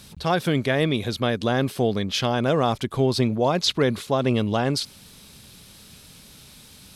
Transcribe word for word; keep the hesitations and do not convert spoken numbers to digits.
Typhoon Gaimi has made landfall in China after causing widespread flooding and landslides.